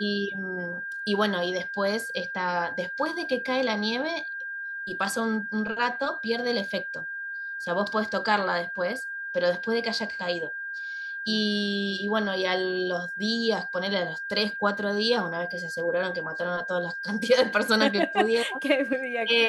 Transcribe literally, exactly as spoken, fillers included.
Y, y bueno, y después, está, después de que cae la nieve y pasa un, un rato, pierde el efecto. O sea, vos podés tocarla después, pero después de que haya caído. Y, y bueno, y a los días, ponerle a los tres, cuatro días, una vez que se aseguraron que mataron a todas las cantidades de personas que pudieron, que eh,